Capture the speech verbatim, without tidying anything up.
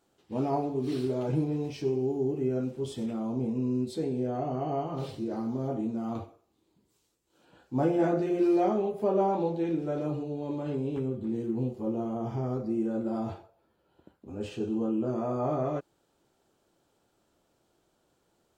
ونعوذ بالله من شرور أنفسنا ومن سيئات أعمالنا من يهده الله فلا مضل له ومن يضلله فلا هادي له ونشهد أن لا